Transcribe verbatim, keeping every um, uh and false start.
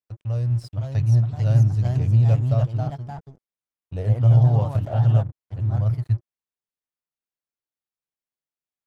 كلاينتس محتاجين الديزاينز الجميلة بتاعته، لأن هو في الأغلب الماركت